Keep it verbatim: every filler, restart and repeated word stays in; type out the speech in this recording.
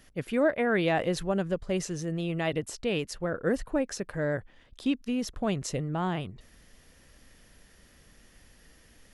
If your area is one of the places in the United States where earthquakes occur, keep these points in mind.